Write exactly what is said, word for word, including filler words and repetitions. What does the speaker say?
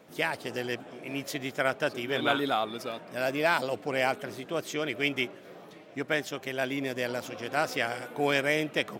chiacchiere, delle inizi di trattative. Sì, ma Al-Hilal, esatto. Nell'Al-Hilal oppure altre situazioni, quindi io penso che la linea della società sia coerente con